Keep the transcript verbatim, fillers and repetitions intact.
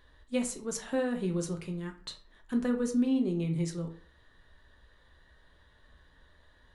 Yes, it was her he was looking at, and there was meaning in his look.